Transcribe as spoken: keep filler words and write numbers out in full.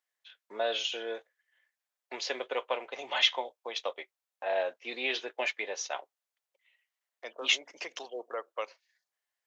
mas uh, comecei-me a preocupar um bocadinho mais com, com este tópico. Uh, teorias da conspiração. Então, Isto... o que é que te levou a preocupar?